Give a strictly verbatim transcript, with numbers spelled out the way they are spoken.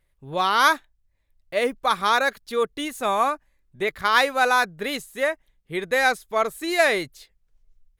वाह! एहि पहाड़क चोटीसँ देखाइवला दृश्य हृदयस्पर्शी अछि।